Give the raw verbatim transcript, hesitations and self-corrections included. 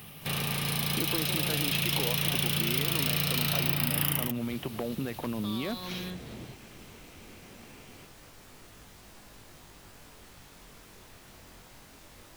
E o conhecimento da gente que gosta do governo, né, que está num país, né, que está num momento bom da economia. Um...